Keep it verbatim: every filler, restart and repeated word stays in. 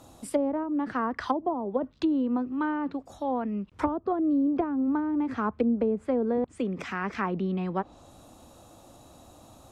เซรั่มนะคะเขาบอกว่าดีมากๆทุกคนเพราะตัวนี้ดังมากนะคะเป็นเบสเซลเลอร์สินค้าขายดีในวัด